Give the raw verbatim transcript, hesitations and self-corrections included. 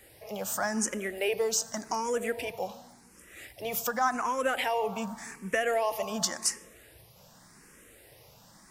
and your friends and your neighbors and all of your people. And you've forgotten all about how it would be better off in Egypt.